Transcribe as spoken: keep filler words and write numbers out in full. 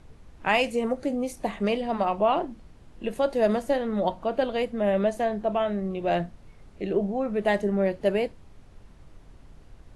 عادي ممكن نستحملها مع بعض لفترة مثلا مؤقتة، لغاية ما مثلا طبعا يبقى الأجور بتاعت المرتبات